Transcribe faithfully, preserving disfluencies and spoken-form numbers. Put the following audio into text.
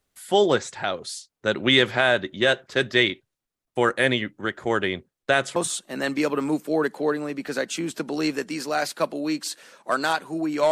fullest house that we have had yet to date for any recording. That's and then be able to move forward accordingly, because I choose to believe that these last couple weeks are not who we are.